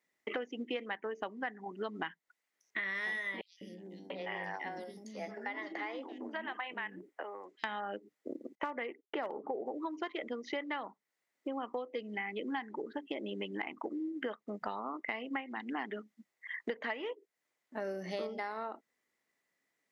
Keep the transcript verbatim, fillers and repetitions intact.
Tôi sinh viên mà tôi sống gần Hồ Gươm mà. À, vậy là ừ, dạ, có đang thấy cũng rất là may mắn. Ừ. À, sau đấy kiểu cụ cũng không xuất hiện thường xuyên đâu, nhưng mà vô tình là những lần cụ xuất hiện thì mình lại cũng được có cái may mắn là được được thấy ấy. Ừ, hên ừ. đó.